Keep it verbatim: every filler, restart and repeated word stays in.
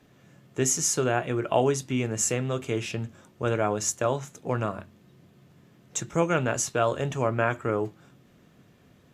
This is so that it would always be in the same location whether I was stealthed or not. To program that spell into our macro,